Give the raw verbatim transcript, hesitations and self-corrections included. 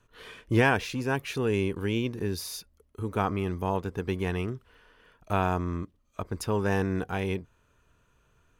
Yeah, she's actually, Reed is who got me involved at the beginning. Um, up until then, I